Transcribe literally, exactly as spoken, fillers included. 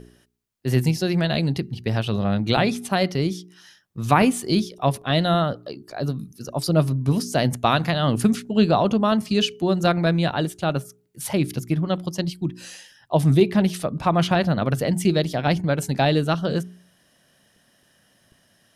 Ist jetzt nicht so, dass ich meinen eigenen Tipp nicht beherrsche, sondern gleichzeitig weiß ich auf einer, also auf so einer Bewusstseinsbahn, keine Ahnung, fünfspurige Autobahn, vier Spuren sagen bei mir, alles klar, das ist safe, das geht hundertprozentig gut. Auf dem Weg kann ich ein paar Mal scheitern, aber das Endziel werde ich erreichen, weil das eine geile Sache ist.